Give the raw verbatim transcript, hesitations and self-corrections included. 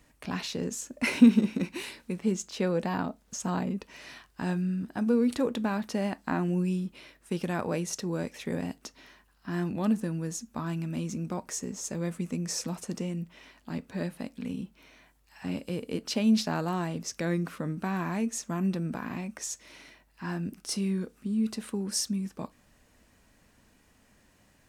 clashes with his chilled out side. Um, and but we talked about it and we figured out ways to work through it. And one of them was buying amazing boxes, so everything's slotted in like perfectly. Uh, it, it changed our lives, going from bags, random bags, um, to beautiful smooth boxes.